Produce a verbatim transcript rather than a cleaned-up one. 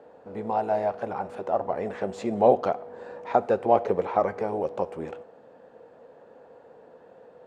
بما لا يقل عن فد أربعين خمسين موقع حتى تواكب الحركة والتطوير.